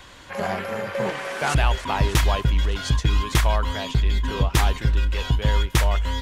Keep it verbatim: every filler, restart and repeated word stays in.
Found out by his wife he raced to his car, crashed into a hydrant, didn't get very far.